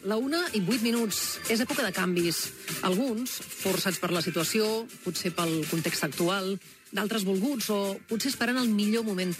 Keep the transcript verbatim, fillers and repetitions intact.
La una i vuit minuts. És època de canvis. Alguns, forçats per la situació, potser pel context actual, d'altres volguts o potser esperant el millor moment